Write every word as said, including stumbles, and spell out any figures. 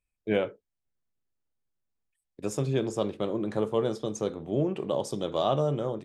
Ja. Das ist natürlich interessant. Ich meine, unten in Kalifornien ist man zwar gewohnt oder auch so Nevada, ne? Und